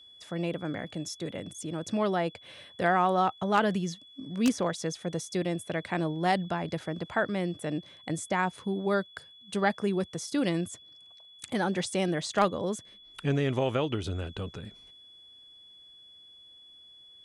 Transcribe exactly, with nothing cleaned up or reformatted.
for Native American students. You know, it's more like there are a lot, a lot of these resources for the students that are kind of led by different departments and, and staff who work directly with the students and understand their struggles. And they involve elders in that, don't they?